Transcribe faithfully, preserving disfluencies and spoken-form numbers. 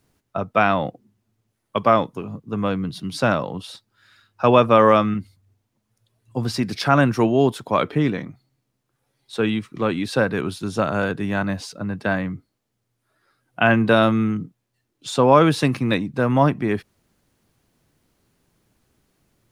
about about the, the moments themselves. However, um, obviously the challenge rewards are quite appealing. So you've, like you said, it was the uh, the Giannis and the Dame, and um, so I was thinking that there might be a